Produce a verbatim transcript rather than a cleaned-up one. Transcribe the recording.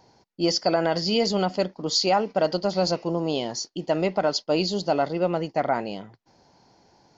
I és que l'energia és un afer crucial per a totes les economies, i també per als països de la riba mediterrània.